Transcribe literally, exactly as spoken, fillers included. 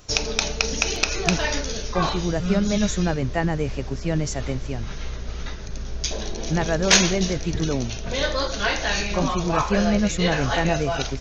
Configuración menos una ventana de ejecuciones. Atención. Narrador nivel de título uno. Configuración menos una ventana de ejecución.